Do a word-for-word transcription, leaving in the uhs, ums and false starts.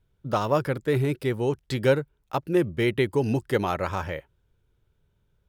دعوی کرتے ہیں کہ وہ 'ٹِگر' اپنے بیٹے کو مکے مار رہا ہے۔